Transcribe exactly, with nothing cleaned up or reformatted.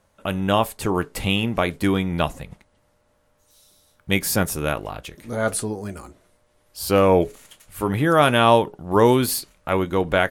enough to retain by doing nothing. Makes sense of that logic. Absolutely none. So from here on out, Rose, I would go back